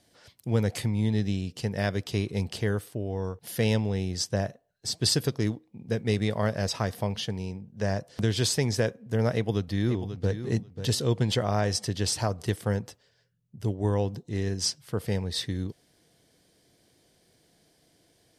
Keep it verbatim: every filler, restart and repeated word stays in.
when a community can advocate and care for families that specifically that maybe aren't as high functioning, that there's just things that they're not able to do, able to but do, it but just opens your eyes to just how different the world is for families who